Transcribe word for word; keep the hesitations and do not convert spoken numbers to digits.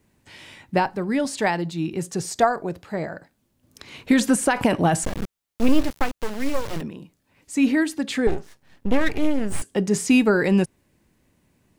that the real strategy is to start with prayer. Here's the second lesson. We need to fight the real enemy. See, here's the truth. There is a deceiver in the